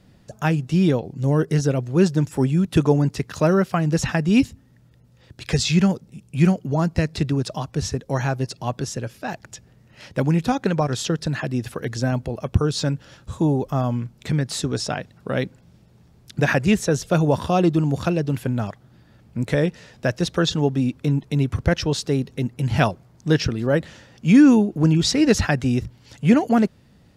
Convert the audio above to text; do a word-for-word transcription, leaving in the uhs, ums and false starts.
ideal, nor is it of wisdom for you to go into clarifying this hadith, because you don't you don't want that to do its opposite or have its opposite effect. That when you're talking about a certain hadith, for example, a person who um, commits suicide, right? The hadith says, فَهُوَ خَالِدٌ مُخَلَّدٌ فِي النَّارِ. Okay? That this person will be in, in a perpetual state in, in hell, literally, right? You, when you say this hadith, you don't want to